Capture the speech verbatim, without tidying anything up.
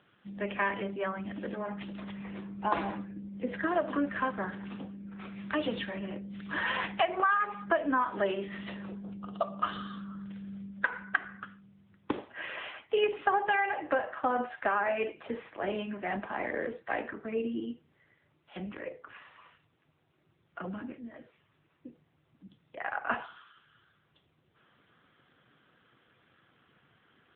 The cat is yelling at the door. Um, it's got a blue cover. I just read it. And last but not least, The Southern Book Club's Guide to Slaying Vampires by Grady Hendrix. Oh my goodness. Yeah.